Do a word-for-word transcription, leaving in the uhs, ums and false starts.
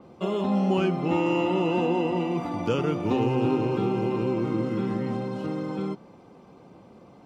Мой Бог дорогой.